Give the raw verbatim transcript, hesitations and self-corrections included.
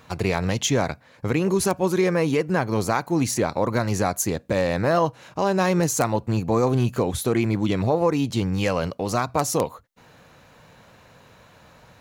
Adrián Mečiar. V ringu sa pozrieme jednak do zákulisia organizácie pé em el, ale najmä samotných bojovníkov, s ktorými budem hovoriť nielen o zápasoch.